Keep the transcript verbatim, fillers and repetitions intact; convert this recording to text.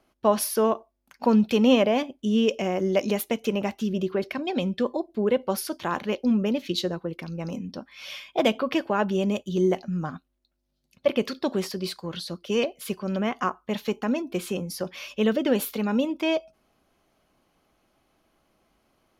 posso contenere i, eh, gli aspetti negativi di quel cambiamento, oppure posso trarre un beneficio da quel cambiamento. Ed ecco che qua viene il ma. Perché tutto questo discorso, che secondo me ha perfettamente senso e lo vedo estremamente